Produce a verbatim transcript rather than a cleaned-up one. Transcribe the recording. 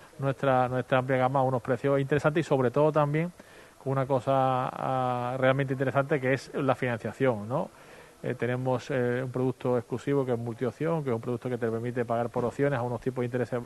nuestra, nuestra amplia gama a unos precios interesantes y sobre todo también con una cosa uh, realmente interesante que es la financiación, ¿no? Eh, tenemos eh, un producto exclusivo que es multiopción, que es un producto que te permite pagar por opciones a unos tipos de intereses